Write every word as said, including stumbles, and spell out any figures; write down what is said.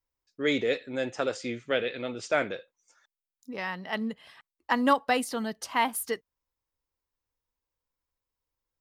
read it and then tell us you've read it and understand it. Yeah, and and, and not based on a test. It,